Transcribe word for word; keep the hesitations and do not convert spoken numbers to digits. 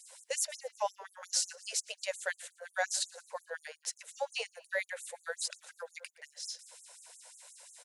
This would involve Mars to at least be different from the rest of the Quarterites, if only in the greater force of her wickedness.